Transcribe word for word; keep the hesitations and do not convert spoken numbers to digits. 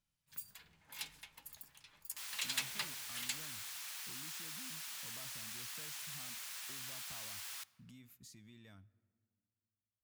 Na who and when Olusegun Obasanjo first hand over power give civilian?